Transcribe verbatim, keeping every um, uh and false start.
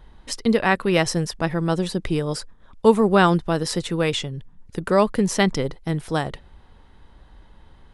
Forced into acquiescence by her mother's appeals, overwhelmed by the situation, the girl consented and fled.